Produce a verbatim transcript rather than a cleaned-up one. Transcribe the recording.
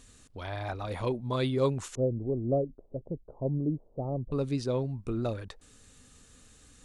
Well, I hope my young friend will like such a comely sample of his own blood.